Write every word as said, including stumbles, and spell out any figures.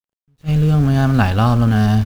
ใช่เรื่องไหมอะมันหลายรอบแล้วนะ